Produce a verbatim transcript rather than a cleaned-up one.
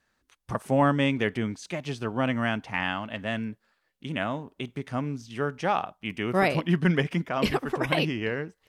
performing, they're doing sketches, they're running around town, and then, you know, it becomes your job. You do it for Right. twenty, you've been making comedy for twenty Right. years.